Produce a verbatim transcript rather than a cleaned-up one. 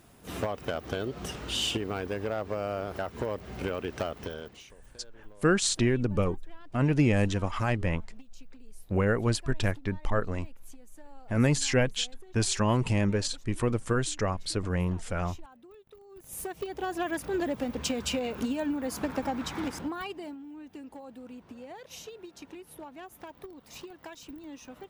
Foarte atent și mai degrabă acord prioritate. First steered the boat under the edge of a high bank, where it was protected partly, and they stretched the strong canvas before the first drops of rain fell. Să fie tras la răspundere pentru ceea ce el nu respectă ca biciclist. Mai de mult încă o duritier și biciclistul avea statut și el ca și mine șofer